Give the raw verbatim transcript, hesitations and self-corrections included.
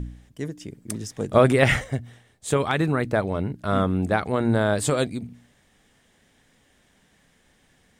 give it to you. You just played. Oh yeah. So I didn't write that one. Um, that one. Uh, so. Uh,